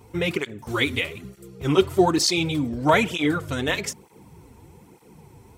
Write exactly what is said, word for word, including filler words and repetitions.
Make it a great day, and look forward to seeing you right here for the next